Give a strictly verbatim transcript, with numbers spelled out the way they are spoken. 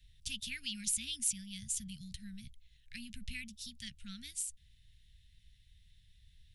Take care what you were saying, Celia, said the old hermit. Are you prepared to keep that promise?